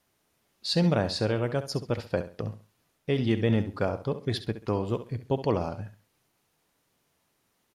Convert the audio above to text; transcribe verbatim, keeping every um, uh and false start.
Sembra essere il ragazzo perfetto: egli è ben educato, rispettoso e popolare.